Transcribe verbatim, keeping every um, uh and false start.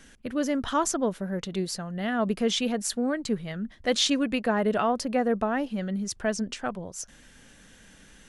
It was impossible for her to do so now, because she had sworn to him that she would be guided altogether by him in his present troubles.